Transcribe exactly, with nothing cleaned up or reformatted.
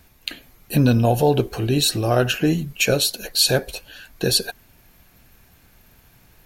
In the novel, the police largely just accept this.